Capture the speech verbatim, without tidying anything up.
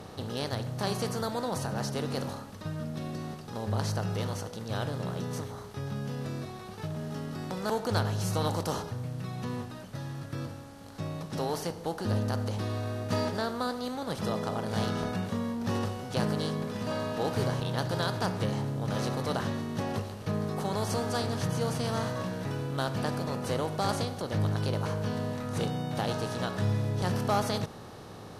見えない大切なものを探してるけど、伸ばした手の先にあるのはいつもこんな僕ならいっそのこと、どうせ僕がいたって何万人もの人は変わらない。逆に僕がいなくなったって同じことだ。この存在の必要性は全くの ゼロパーセント でもなければ絶対的な ひゃくパーセント